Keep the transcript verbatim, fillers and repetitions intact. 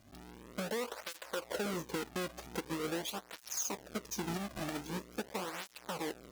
D'autres entreprises de haute technologie s'approuvent par la vie opéra par eux.